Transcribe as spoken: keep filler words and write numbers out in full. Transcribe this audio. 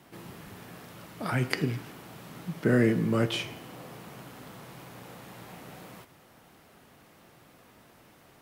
I could very much